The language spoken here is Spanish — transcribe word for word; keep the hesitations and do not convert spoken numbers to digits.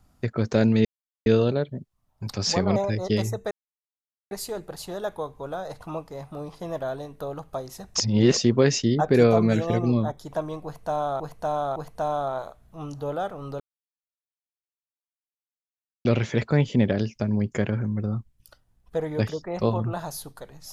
que costaban medio dólar. Entonces, Bueno, bueno, e- e- que ese pre- precio, el precio de la Coca-Cola es como que es muy general en todos los países sí, porque sí, pues sí, aquí pero me refiero también, como, aquí también cuesta, cuesta, cuesta un dólar, un dólar. los refrescos en general están muy caros, en verdad. Pero yo creo Las- que es por todo. las azúcares.